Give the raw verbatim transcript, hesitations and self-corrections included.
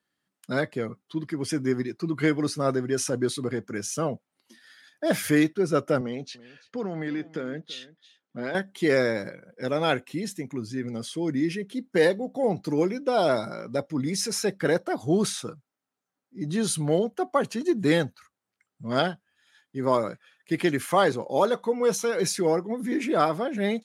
né, que é tudo que você deveria, tudo que o revolucionário deveria saber sobre a repressão, é feito exatamente por um militante, né, que é, era anarquista, inclusive, na sua origem, que pega o controle da, da polícia secreta russa e desmonta a partir de dentro, não é? E o que, que ele faz? Olha como essa, esse órgão vigiava a gente.